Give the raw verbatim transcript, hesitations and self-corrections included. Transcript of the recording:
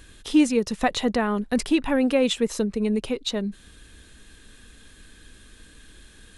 Kezia to fetch her down and keep her engaged with something in the kitchen.